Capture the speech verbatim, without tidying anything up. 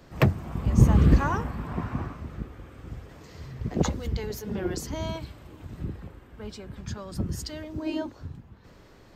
Inside the car. Electric windows and mirrors here. Radio controls on the steering wheel.